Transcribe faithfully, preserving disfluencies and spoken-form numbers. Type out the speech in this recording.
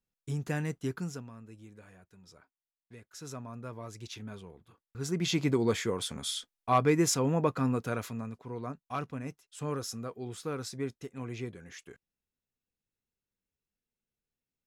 İnternet yakın zamanda girdi hayatımıza ve kısa zamanda vazgeçilmez oldu. Hızlı bir şekilde ulaşıyorsunuz. A B D Savunma Bakanlığı tarafından kurulan ARPANET sonrasında uluslararası bir teknolojiye dönüştü.